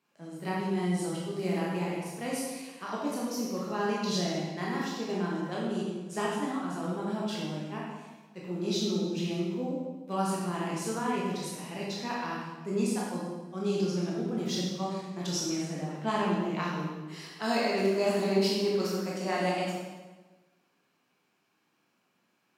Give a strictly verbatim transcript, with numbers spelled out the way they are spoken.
Zdravíme zo štúdia Rádia Express a opäť sa musím pochváliť, že na návšteve máme veľmi vzácneho a zaujímavého človeka, takú nežnú žienku, volá sa Klára Esová, je to česká herečka a dnes sa o, o nej dozvieme úplne všetko, na čo som ja zvedala. Klára, ahoj. Ahoj, Evelynko, ja zdravím všetkých posluchateľov Rádia Express.